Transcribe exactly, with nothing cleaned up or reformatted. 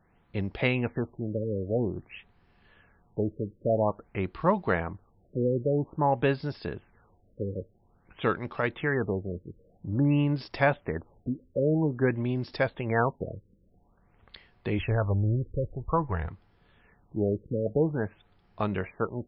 in paying a fifteen dollar wage, they should set up a program for those small businesses, for certain criteria businesses, means tested, the only good means testing out there. They should have a means testing program where a small business under certain